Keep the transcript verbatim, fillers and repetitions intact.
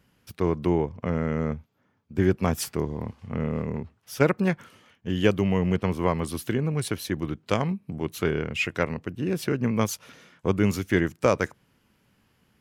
до дев'ятнадцятого серпня. Я думаю, ми там з вами зустрінемося, всі будуть там, бо це шикарна подія. Сьогодні в нас один з ефірів. Та, так